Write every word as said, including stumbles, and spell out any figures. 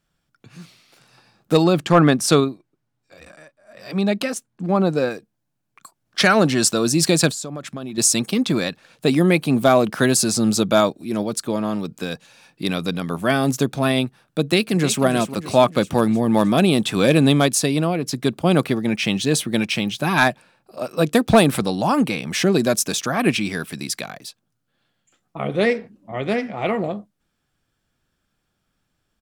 The Live tournament. So, I mean, I guess one of the challenges, though, is these guys have so much money to sink into it that you're making valid criticisms about, you know, what's going on with the, you know, the number of rounds they're playing, but they can just they can run just out the clock by pouring more and more money into it, and they might say, you know what, it's a good point. Okay, we're going to change this, we're going to change that. Uh, like, they're playing for the long game. Surely that's the strategy here for these guys. Are they? Are they? I don't know.